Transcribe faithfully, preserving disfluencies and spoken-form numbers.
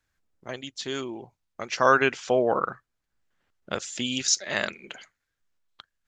ninety-two. Uncharted four. A Thief's End.